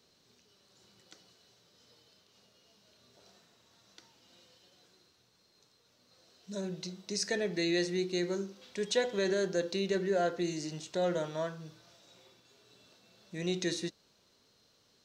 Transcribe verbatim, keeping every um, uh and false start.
Now disconnect the U S B cable. To check whether the T W R P is installed or not, you need to switch